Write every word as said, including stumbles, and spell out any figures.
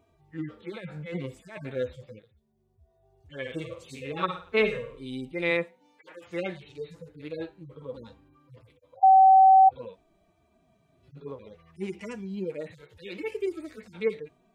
quiere denunciar en redes sociales. Es decir, si le llamas Pedro y tienes catorce años y quieres hacer viral, no te lo ganas. Todo. No te lo ganas. Y cada niño, ¿verdad? Y mira que tienes cosas también.